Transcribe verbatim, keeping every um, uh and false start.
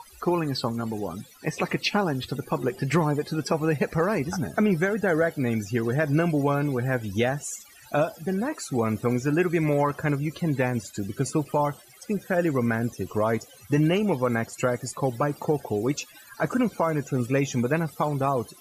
calling a song number one. It's like a challenge to the public to drive it to the top of the hit parade, isn't it? I mean, very direct names here. We have number one, we have Yes. Uh, the next one, Thong, is a little bit more kind of you can dance to, because so far it's been fairly romantic, right? The name of our next track is called By Coco, which I couldn't find a translation, but then I found out